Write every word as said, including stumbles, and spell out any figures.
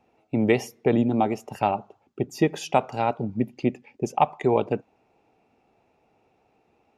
im West-Berliner Magistrat, Bezirksstadtrat und Mitglied des Abgeordnetenhaus